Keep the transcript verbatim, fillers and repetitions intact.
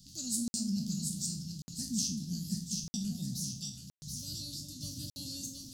Teraz zupełnie na to rozpoczynamy. Tak mi się wydaje. Dobry pomysł. Uważam, że to dobry pomysł.